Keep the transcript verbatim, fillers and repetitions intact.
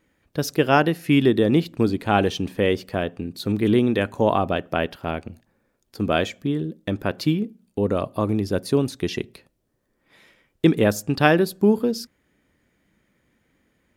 dass gerade viele der nicht musikalischen Fähigkeiten zum Gelingen der Chorarbeit beitragen, zum Beispiel Empathie oder Organisationsgeschick. Im ersten Teil des Buches